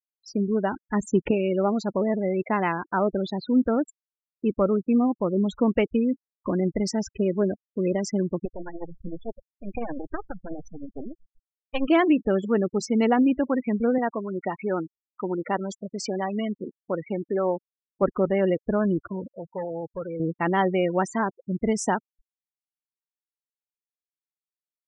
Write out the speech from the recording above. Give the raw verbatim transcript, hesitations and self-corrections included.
sin duda, así que lo vamos a poder dedicar a, a otros asuntos. Y por último, podemos competir con empresas que, bueno, pudieran ser un poquito mayores que nosotros. ¿En qué ámbito son esos ámbitos? ¿En qué ámbitos? Bueno, pues en el ámbito, por ejemplo, de la comunicación, comunicarnos profesionalmente, por ejemplo, por correo electrónico o por el canal de WhatsApp empresa.